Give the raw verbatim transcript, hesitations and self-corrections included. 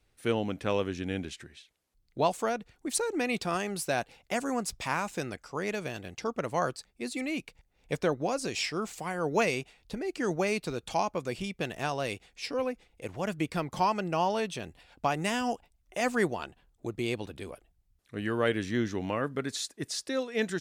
film and television industries. Well, Fred, we've said many times that everyone's path in the creative and interpretive arts is unique. If there was a surefire way to make your way to the top of the heap in L A, surely it would have become common knowledge, and by now everyone would be able to do it. Well, you're right as usual, Marv, but it's it's still interesting